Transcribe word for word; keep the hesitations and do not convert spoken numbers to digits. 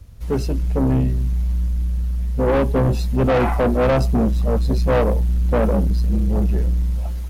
Specifically, the authors derive from Erasmus of Cicero, Terence, and Virgil.